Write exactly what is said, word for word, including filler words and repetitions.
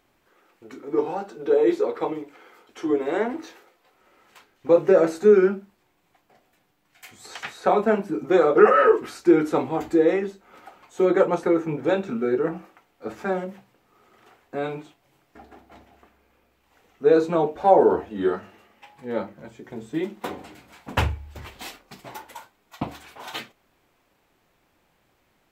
The hot days are coming to an end, but there are still, sometimes there are still some hot days, so I got myself a ventilator, a fan, and there's no power here. Yeah, as you can see.